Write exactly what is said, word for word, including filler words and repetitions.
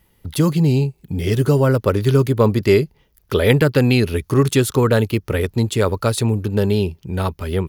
ఉద్యోగిని నేరుగా వాళ్ళ పరిధిలోకి పంపితే, క్లయింట్ అతన్ని రిక్రూట్ చేసుకోవడానికి ప్రయత్నించే అవకాశం ఉంటుందని నా భయం.